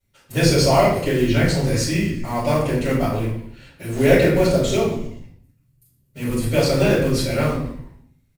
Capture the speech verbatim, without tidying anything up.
nécessaire pour que les gens qui sont assis entendent quelqu'un parler. Vous voyez à quel point c'est absurde. Mais votre vie personnelle n'est pas différente.